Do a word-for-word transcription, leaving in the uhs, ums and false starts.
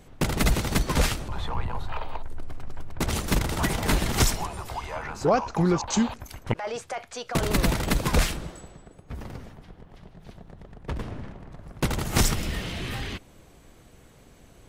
De surveillance. What? Où l'as-tu? Balise tactique en ligne.